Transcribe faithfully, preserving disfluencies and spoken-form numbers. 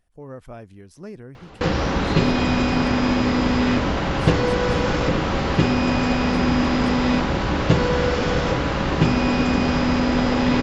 Four or five years later, he came